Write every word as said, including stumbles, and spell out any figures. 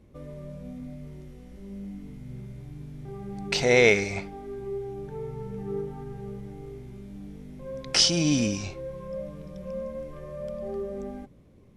K. Key.